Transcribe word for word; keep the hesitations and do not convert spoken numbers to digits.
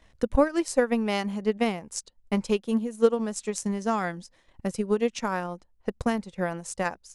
The portly serving man had advanced, and taking his little mistress in his arms, as he would a child, had planted her on the steps.